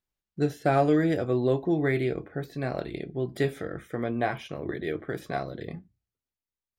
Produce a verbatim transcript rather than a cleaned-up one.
The salary of a local radio personality will differ from a national radio personality.